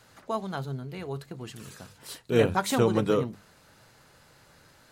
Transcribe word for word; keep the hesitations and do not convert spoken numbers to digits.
하고 나섰는데 어떻게 보십니까? 네, 네, 박시영 부대표님.